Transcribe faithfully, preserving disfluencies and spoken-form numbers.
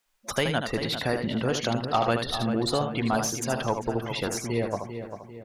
Trainertätigkeiten in Deutschland arbeitete Moser die meiste Zeit hauptberuflich als Lehrer.